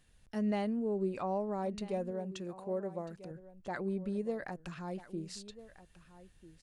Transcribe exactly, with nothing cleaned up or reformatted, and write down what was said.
And then will we all ride together unto the court of Arthur, that we be there at the high feast.